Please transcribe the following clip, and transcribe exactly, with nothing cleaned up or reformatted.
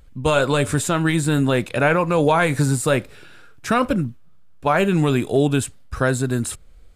But like for some reason, like, and I don't know why, because it's like Trump and Biden were the oldest presidents